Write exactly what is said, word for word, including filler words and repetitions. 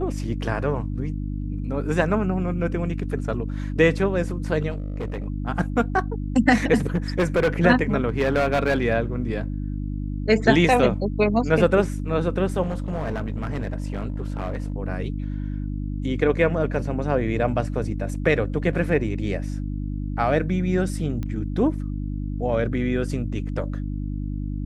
Oh, sí, claro. Uy, no, o sea, no, no, no, no tengo ni que pensarlo. De hecho, es un sueño que tengo. Ah, esp- espero que la Ah, tecnología lo haga realidad algún día. Listo. exactamente, esperemos que sí. Nosotros, nosotros somos como de la misma generación, tú sabes, por ahí. Y creo que am- alcanzamos a vivir ambas cositas. Pero, ¿tú qué preferirías? ¿Haber vivido sin YouTube o haber vivido sin TikTok?